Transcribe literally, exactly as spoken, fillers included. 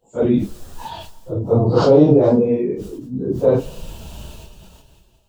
فريد. انت متخيل يعني